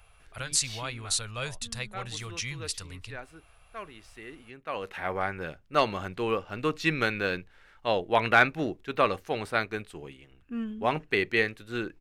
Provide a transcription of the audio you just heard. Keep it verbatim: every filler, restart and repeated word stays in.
I don't see why you are so loath to take what is your due, Mister Lincoln. 到底谁已经到了台湾了？那我们很多很多金门人哦，往南部就到了凤山跟左营，嗯，往北边就是